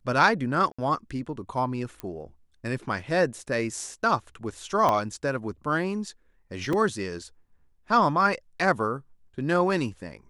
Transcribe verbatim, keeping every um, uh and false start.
But I do not want people to call me a fool, and if my head stays stuffed with straw instead of with brains, as yours is, how am I ever to know anything?